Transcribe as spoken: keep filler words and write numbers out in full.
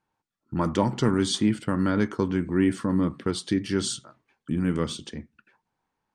My daughter received her medical degree from a prestigious university.